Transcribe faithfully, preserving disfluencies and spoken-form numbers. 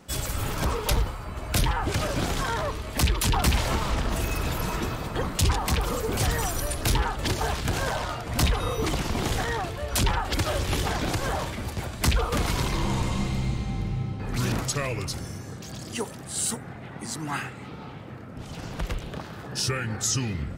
Brutality. Your soul is mine. Shang Tsung.